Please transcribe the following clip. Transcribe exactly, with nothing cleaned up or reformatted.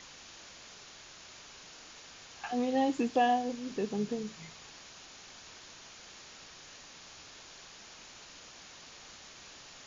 Ah, mira, eso está interesante.